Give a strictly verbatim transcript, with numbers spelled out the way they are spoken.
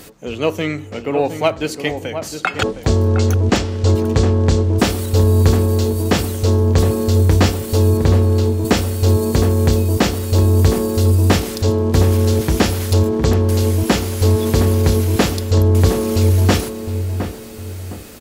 There's nothing a good old flap disc can't fix.